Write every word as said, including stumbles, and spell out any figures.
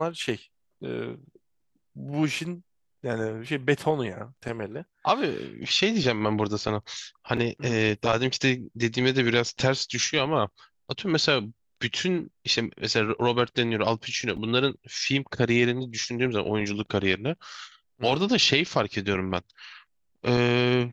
Bunlar şey e, bu işin yani şey betonu ya temeli. Abi şey diyeceğim ben burada sana. Hani Hı. e, daha deminki de dediğime de biraz ters düşüyor ama atıyorum mesela bütün işte mesela Robert De Niro, Al Pacino bunların film kariyerini düşündüğüm zaman oyunculuk kariyerini Hı. orada da şey fark ediyorum ben.